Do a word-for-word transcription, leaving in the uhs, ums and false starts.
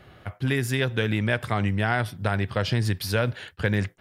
plaisir de les mettre en lumière dans les prochains épisodes. Prenez le